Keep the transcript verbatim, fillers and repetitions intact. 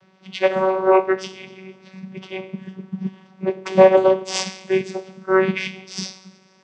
General Robert E. became McClellan's base of operations.